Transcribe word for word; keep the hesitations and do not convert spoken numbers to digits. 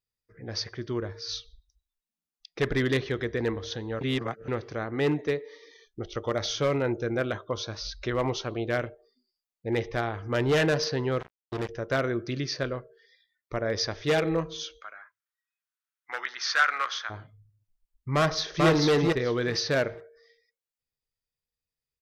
en las Escrituras. Qué privilegio que tenemos, Señor, abrir nuestra mente, nuestro corazón a entender las cosas que vamos a mirar en esta mañana, Señor, en esta tarde. Utilízalo para desafiarnos, para movilizarnos a más fielmente obedecer